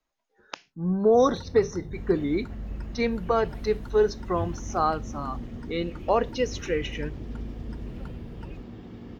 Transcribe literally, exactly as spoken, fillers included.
More specifically, timba differs from salsa in orchestration.